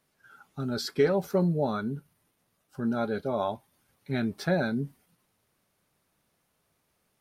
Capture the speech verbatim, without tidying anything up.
On a scale from one, for not at all, and ten